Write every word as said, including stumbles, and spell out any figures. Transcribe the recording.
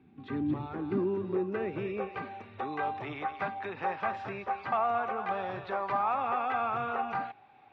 मुझे मालूम नहीं तू अभी तक है हंसी और मैं जवान।